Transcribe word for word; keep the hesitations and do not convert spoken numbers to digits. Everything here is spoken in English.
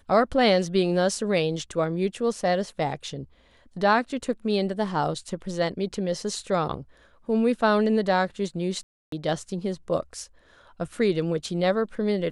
Our plans being thus arranged to our mutual satisfaction, the doctor took me into the house to present me to Missus Strong, whom we found in the doctor's new study dusting his books, a freedom which he never permitted